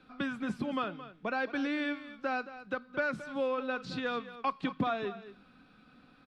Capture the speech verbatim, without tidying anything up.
businesswoman, but I believe that the best role that she has occupied